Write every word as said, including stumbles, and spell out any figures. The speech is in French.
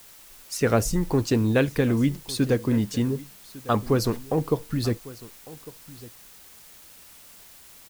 Ces racines contiennent l'alcaloïde pseudaconitine, un poison encore plus actif.